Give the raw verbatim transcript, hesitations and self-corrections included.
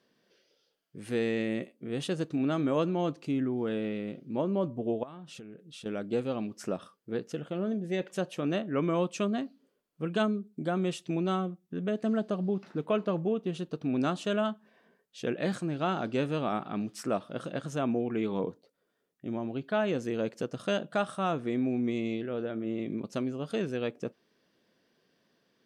ו, ויש איזו תמונה מאוד מאוד כאילו מאוד מאוד ברורה של, של הגבר המוצלח, ואצל החילונים זה יהיה קצת שונה, לא מאוד שונה, אבל גם, גם יש תמונה, זה בהתאם לתרבות, לכל תרבות יש את התמונה שלה, של איך נראה הגבר המוצלח, איך, איך זה אמור להיראות. אם הוא אמריקאי אז זה יראה קצת אחר, ככה, ואם הוא מ, לא יודע, ממוצא מזרחי זה יראה קצת